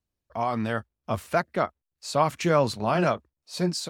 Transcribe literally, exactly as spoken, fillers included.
on their Effecta soft gels lineup since